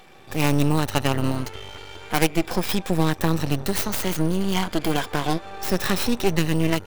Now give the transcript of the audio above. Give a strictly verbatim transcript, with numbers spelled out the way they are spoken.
et animaux à travers le monde. Avec des profits pouvant atteindre les deux cent seize milliards de dollars par an, ce trafic est devenu la